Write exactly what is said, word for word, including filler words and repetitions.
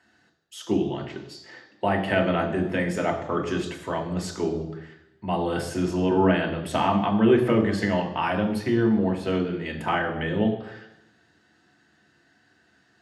school lunches. Like Kevin, I did things that I purchased from the school. My list is a little random, so I'm, I'm really focusing on items here more so than the entire meal.